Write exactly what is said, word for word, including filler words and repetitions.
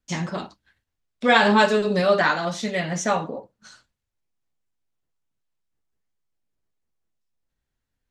讲课，不然的话就没有达到训练的效果。